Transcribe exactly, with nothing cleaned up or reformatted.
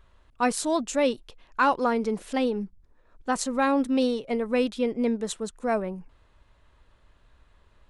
I saw Drake, outlined in flame, that around me in a radiant nimbus was growing.